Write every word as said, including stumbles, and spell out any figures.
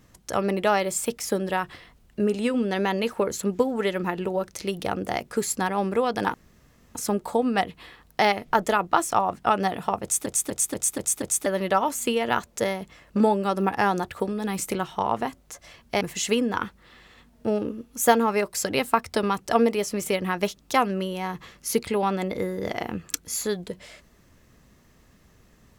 Ja, men idag är det sexhundra miljoner människor som bor i de här lågt liggande kustnära områdena som kommer eh, att drabbas av ja, när havet stöt, stöt, stöt, stöt, stöt, stöt. Redan idag ser att eh, många av de här önationerna i Stilla havet eh, försvinna. Och sen har vi också det faktum att ja, men det som vi ser den här veckan med cyklonen i eh, syd